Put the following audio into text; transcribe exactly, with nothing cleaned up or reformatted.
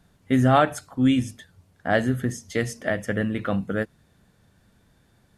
His heart squeezed, as if his chest had suddenly compressed.